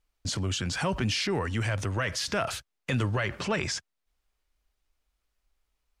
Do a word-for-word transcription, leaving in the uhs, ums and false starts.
Solutions help ensure you have the right stuff in the right place